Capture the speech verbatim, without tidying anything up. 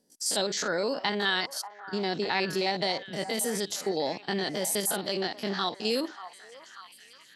so true. And that, you know, the idea that, that this is a tool and that this is something that can help you